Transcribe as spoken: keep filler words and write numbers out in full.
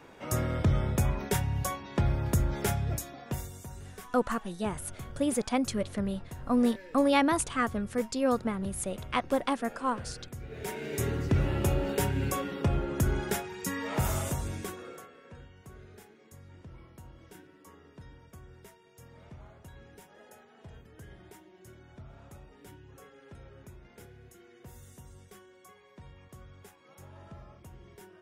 Oh, Papa, yes. Please attend to it for me. Only, only I must have him for dear old Mammy's sake, at whatever cost.